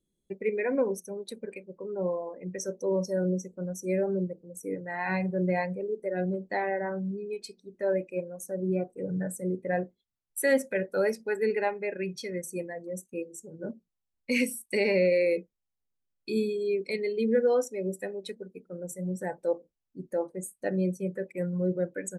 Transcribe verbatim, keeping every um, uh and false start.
El primero me gustó mucho porque fue cuando empezó todo, o sea, donde se conocieron, donde conocieron a Aang, donde Ángel literalmente era un niño chiquito de que no sabía qué onda, o sea, literal, se despertó después del gran berrinche de cien años que hizo, ¿no? Este, y en el libro dos me gusta mucho porque conocemos a Toph, y Toph es también siento que un muy buen personaje